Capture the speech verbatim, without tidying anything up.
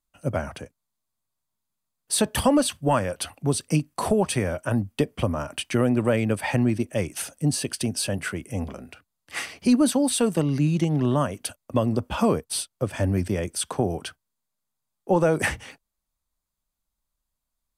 about it. Sir Thomas Wyatt was a courtier and diplomat during the reign of Henry the Eighth in sixteenth century England. He was also the leading light among the poets of Henry the Eighth's court. Although